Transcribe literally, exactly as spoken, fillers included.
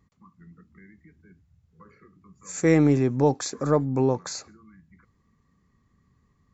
фэмили бокс роблокс